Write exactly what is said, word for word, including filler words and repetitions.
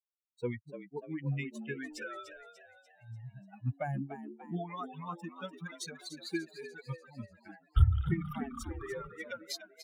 So we, so we, what we need to do is uh, have a band, band, band, more light-hearted, don't take yourself so seriously as a big fans of the early Ghosts.